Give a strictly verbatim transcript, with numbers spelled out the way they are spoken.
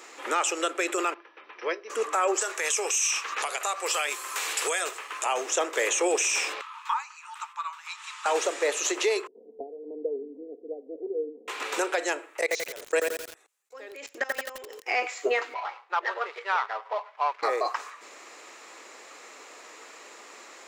Nasundan pa ito ng twenty-two thousand pesos. Pagkatapos ay twelve thousand pesos. Ay, inutang pa raw na eighteen thousand pesos si Jake. Para naman daw hindi na sila gugulin ng kanyang ex-girlfriend. Puntis daw yung ex niya po. Napuntis niya? Okay.